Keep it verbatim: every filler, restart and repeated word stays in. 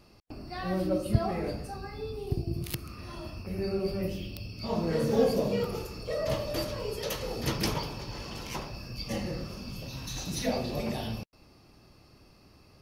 Dad, he's so tiny. Look at the little fish. Oh, there's also. He's got a white on.